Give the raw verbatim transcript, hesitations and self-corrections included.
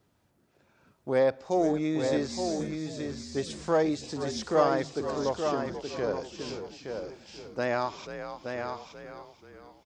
where Paul uses, where Paul uses this phrase to describe the Colossian church. They are, they are, they are, they are.